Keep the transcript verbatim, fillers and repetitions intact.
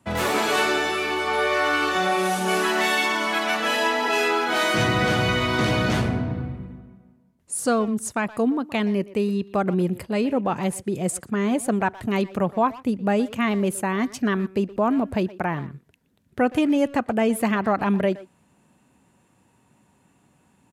សូមស្វាគមន៍មកកាន់នេតិព័ត៌មានខ្លីរបស់ เอส บี เอส ខ្មែរសម្រាប់ថ្ងៃប្រហ័សទីបីខែមេសាឆ្នាំពីរពាន់ម្ភៃប្រាំប្រធានាធិបតីសហរដ្ឋអាមេរិក